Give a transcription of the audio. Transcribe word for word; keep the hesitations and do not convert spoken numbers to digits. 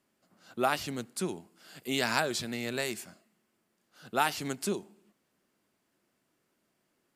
Laat je me toe in je huis en in je leven. Laat je me toe.